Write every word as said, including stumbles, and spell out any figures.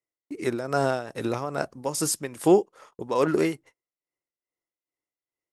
اللي انا اللي هو انا باصص من فوق وبقول له ايه،